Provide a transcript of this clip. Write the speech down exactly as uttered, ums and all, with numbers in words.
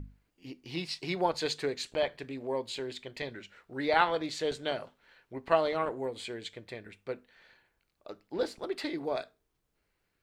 he, he, he wants us to expect to be World Series contenders. Reality says no. We probably aren't World Series contenders. But uh, listen, let me tell you what.